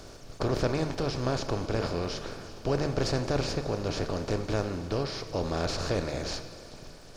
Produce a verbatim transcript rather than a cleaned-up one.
Cruzamientos más complejos pueden presentarse cuando se contemplan dos o más genes.